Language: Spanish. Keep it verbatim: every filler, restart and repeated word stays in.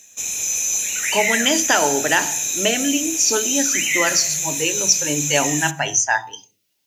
Como en esta obra, Memling solía situar sus modelos frente a una paisaje.